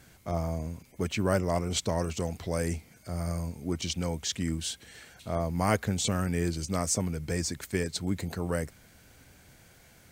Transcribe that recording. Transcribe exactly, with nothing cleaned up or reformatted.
Uh, but you're right, a lot of the starters don't play, uh, which is no excuse. Uh, my concern is it's not some of the basic fits we can correct.